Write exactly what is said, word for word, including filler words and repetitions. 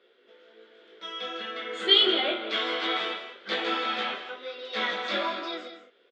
Sing it.